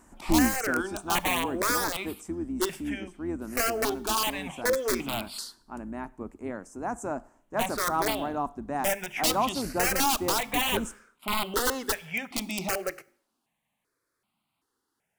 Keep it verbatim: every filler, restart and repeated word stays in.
pattern of our life is to follow God in holiness. On a MacBook Air. So that's a that's, that's a problem goal. Right off the bat. And the church it also is set up by God for a way that you can be held accountable.